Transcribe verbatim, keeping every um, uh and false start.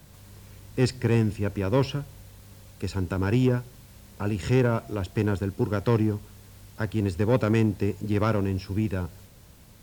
Es creencia piadosa que Santa María aligera las penas del purgatorio a quienes devotamente llevaron en su vida